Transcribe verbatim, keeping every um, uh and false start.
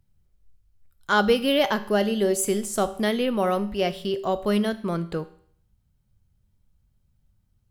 আৱেগেৰে আঁকোৱালি লৈছিল স্বপ্নালীৰ মৰম পিয়াসী অপৈণত মনটোক